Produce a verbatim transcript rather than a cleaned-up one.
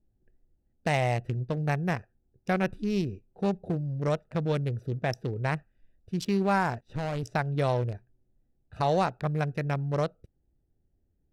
แต่ถึงตรงนั้นน่ะเจ้าหน้าที่ควบคุมรถขบวนหนึ่งศูนย์แปดศูนย์นะที่ชื่อว่าชอยซังยอลเนี่ยเขาอ่ะกำลังจะนำรถ